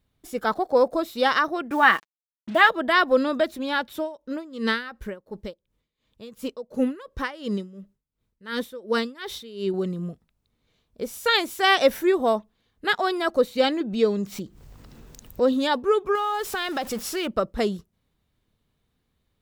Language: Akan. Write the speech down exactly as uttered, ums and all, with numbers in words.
sika kokko kosua ahodo a dabo dabo no betumi ato no nyina preko pe enti okum no pai ni mu nanso wanya hwe woni mu esan se efri ho na onya kosua no bio nti ohia brubro san betete papa yi